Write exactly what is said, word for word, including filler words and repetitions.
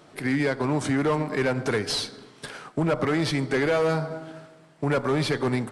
Escribía con un fibrón, eran tres. Una provincia integrada, una provincia con inclusión.